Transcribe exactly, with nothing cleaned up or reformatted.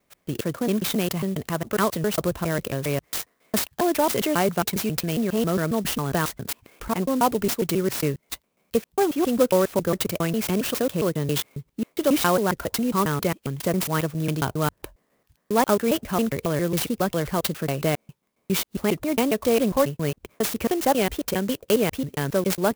The proclamation have a out in the public area. A drop that your advice you to main your home or emotional about them. And will probably be do receive. If you can look forward for go to any essential social organization, you should show a lack of new home down seven white of new and up. Like a great color or legit color culture for a day. You should plan your day accordingly, as you can set a P M B A P M though is luck